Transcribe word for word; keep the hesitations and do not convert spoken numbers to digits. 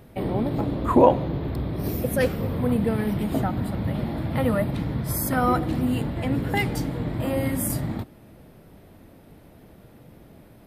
Cool. It's like when you go to a gift shop or something. Anyway, so the input is